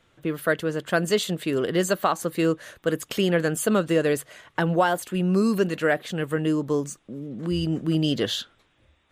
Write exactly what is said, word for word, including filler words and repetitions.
be referred to as a transition fuel. It is a fossil fuel, but it's cleaner than some of the others. And whilst we move in the direction of renewables, we we need it.